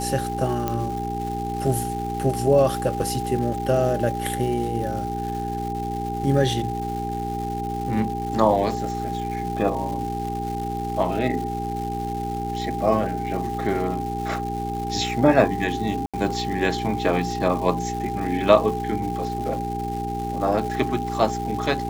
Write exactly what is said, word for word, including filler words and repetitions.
certains pouvoirs, capacités mentales à créer. Euh... Imagine. Mm. Non, ouais, ça serait super. Hein. En vrai, je sais pas, j'avoue que j'ai du mal à imaginer une autre civilisation qui a réussi à avoir ces technologies-là autre que nous, parce que bah, on a très peu de traces concrètes,